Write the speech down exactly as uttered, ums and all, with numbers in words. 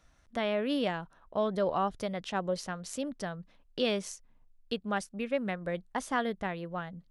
Diarrhea, although often a troublesome symptom, is, it must be remembered, a salutary one.